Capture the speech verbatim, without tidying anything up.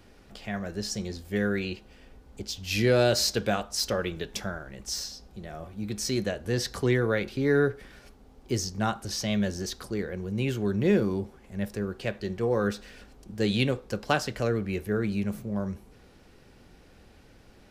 camera, this thing is very, it's just about starting to turn. It's, you know, you could see that this clear right here is not the same as this clear. And when these were new, and if they were kept indoors, the uni the plastic color would be a very uniform